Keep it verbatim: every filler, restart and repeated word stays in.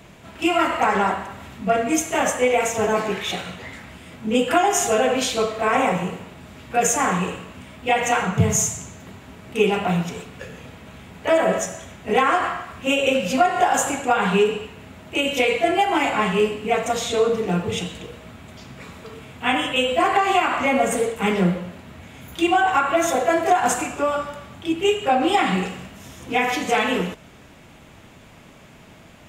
किंवा तालात बंदिस्त असलेल्या स्वरापेक्षा निखळ स्वरविश्व काय आहे, कसा आहे याचा अभ्यास केला पाहिजे. तरच राग हे एक जिवंत अस्तित्व आहे, ते चैतन्यमय आहे याचा शोध लागू शकतो. आणि एकदा का हे आपल्या नजरेत आलं की मग आपलं स्वतंत्र अस्तित्व किती कमी आहे याची जाणीव